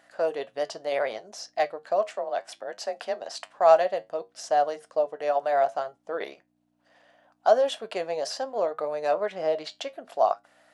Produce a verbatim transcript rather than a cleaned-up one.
color-coded veterinarians, agricultural experts, and chemists prodded and poked Sally's Cloverdale Marathon three. Others were giving a similar going over to Hetty's chicken flock.